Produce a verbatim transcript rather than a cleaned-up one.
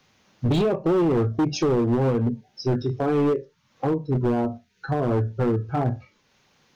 Be a player feature one certified autograph card per pack.